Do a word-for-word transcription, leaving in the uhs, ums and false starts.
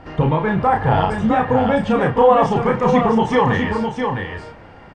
Toma ventajas y aprovecha de todas las ofertas y promociones.